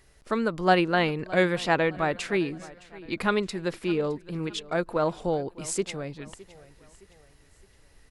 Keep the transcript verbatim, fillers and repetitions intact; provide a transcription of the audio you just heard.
From the bloody lane, overshadowed by trees, you come into the field in which Oakwell Hall is situated.